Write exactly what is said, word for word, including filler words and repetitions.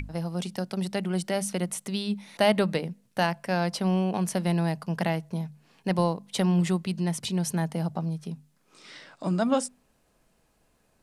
Vy hovoříte o tom, že to je důležité svědectví té doby. Tak čemu on se věnuje konkrétně? Nebo čemu můžou být dnes přínosné ty jeho paměti? On tam vlastně